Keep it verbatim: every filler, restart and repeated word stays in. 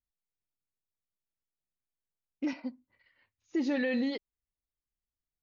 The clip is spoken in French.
Si je le lis,